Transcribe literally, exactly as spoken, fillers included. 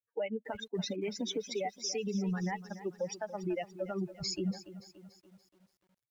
Freqüent que els consellers associats siguin nomenats a proposta del director de l'oficina.